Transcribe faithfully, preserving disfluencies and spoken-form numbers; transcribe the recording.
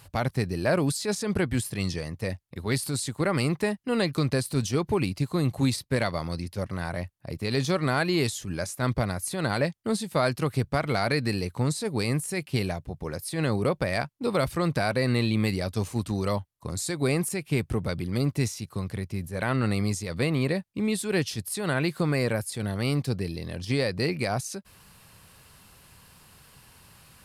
parte della Russia sempre più stringente, e questo sicuramente non è il contesto geopolitico in cui speravamo di tornare. Ai telegiornali e sulla stampa nazionale non si fa altro che parlare delle conseguenze che la popolazione europea dovrà affrontare nell'immediato futuro. Conseguenze che probabilmente si concretizzeranno nei mesi a venire in misure eccezionali come il razionamento dell'energia e del gas,